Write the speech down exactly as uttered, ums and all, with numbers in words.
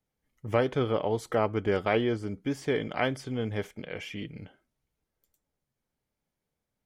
Weitere Ausgabe der Reihe sind bisher in einzelnen Heften erschienen.